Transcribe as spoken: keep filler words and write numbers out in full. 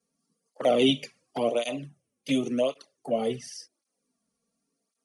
Gwraig, oren, diwrnod, gwaith.